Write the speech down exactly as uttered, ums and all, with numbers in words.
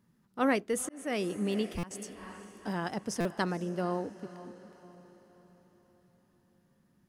All right, this is a mini cast uh, episode of Tamarindo